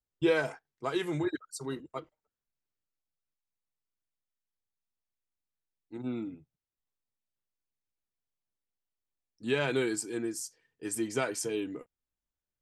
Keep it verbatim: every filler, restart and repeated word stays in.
Yeah, like even we, so we like, mm, yeah, no, it's and it's it's the exact same